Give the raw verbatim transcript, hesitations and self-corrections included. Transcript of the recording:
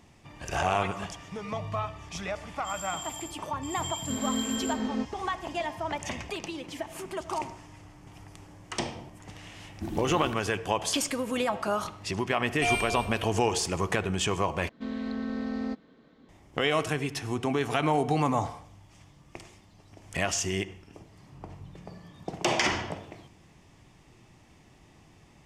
Madame... Ne me mens pas, je l'ai appris par hasard. Parce que tu crois n'importe quoi. Tu vas prendre ton matériel informatique débile et tu vas foutre le camp. Bonjour, mademoiselle Probst. Qu'est-ce que vous voulez encore? Si vous permettez, je vous présente Maître Vos, l'avocat de Monsieur Overbeck. Oui, entrez vite, vous tombez vraiment au bon moment. Merci.